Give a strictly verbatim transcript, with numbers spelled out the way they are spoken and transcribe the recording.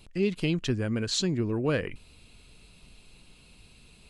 Aid came to them in a singular way.